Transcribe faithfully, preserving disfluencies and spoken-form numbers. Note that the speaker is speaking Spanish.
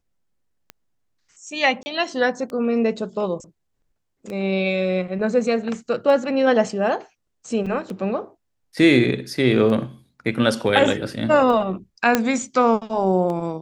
Sí, aquí en la ciudad se comen de hecho todo. Eh, no sé si has visto, ¿tú has venido a la ciudad? Sí, ¿no? Supongo. Sí, sí, yo que con la escuela ¿Has y así. visto, has visto